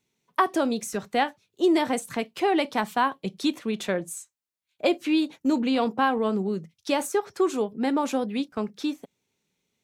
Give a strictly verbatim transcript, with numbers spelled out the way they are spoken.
atomique sur Terre, il ne resterait que les cafards et Keith Richards. Et puis, n'oublions pas Ron Wood, qui assure toujours, même aujourd'hui, quand Keith